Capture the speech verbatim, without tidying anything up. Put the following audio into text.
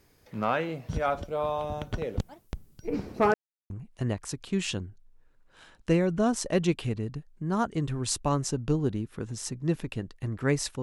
Nei, jeg er fra Telemark. And execution. They are thus educated not into responsibility for the significant and graceful